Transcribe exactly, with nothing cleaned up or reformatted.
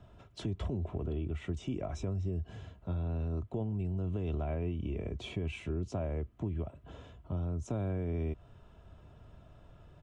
最痛苦的一个时期啊，相信呃光明的未来也确实在不远。呃在